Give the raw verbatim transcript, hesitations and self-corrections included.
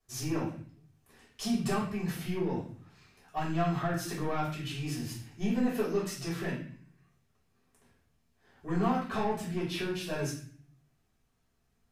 Zeal. Keep dumping fuel on young hearts to go after Jesus, even if it looks different. We're not called to be a church that is